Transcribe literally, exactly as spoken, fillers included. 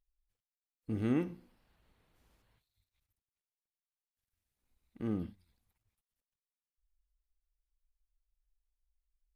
Mhm. Mm.